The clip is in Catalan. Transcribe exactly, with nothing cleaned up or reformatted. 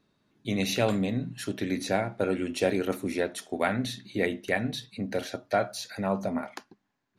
Inicialment s'utilitzà per allotjar-hi refugiats cubans i haitians interceptats en alta mar.